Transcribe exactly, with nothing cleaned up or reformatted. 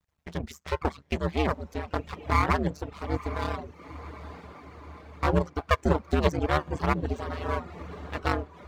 좀 비슷할 것 같기도 해요. 약간 말하면 좀 다르지만 아무래도 똑같은 업종에서 일하는 사람들이잖아요. 약간